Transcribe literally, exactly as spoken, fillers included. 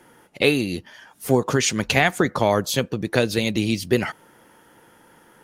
a for Christian McCaffrey card simply because, Andy, he's been